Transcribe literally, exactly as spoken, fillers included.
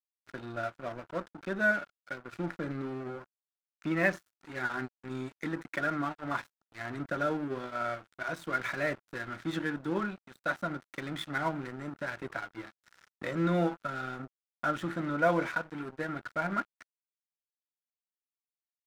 في ال- في العلاقات وكده، آه، بشوف انه في ناس يعني قلة الكلام معاهم احسن. يعني انت لو آه، في اسوأ الحالات آه، مفيش غير دول، يستحسن ما تتكلمش معاهم لان انت هتتعب يعني. لانه آه، انا بشوف انه لو الحد اللي قدامك فاهمك